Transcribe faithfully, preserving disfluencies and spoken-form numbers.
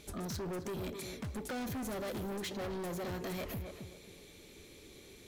आंसू होते हैं वो काफ़ी ज़्यादा इमोशनल नज़र आता है।